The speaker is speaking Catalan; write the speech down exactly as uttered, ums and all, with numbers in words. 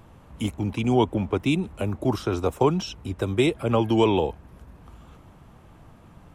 i continua competint en curses de fons i també en el duatló.